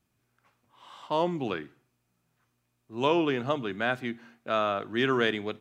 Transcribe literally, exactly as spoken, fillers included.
humbly, lowly and humbly. Matthew uh, reiterating what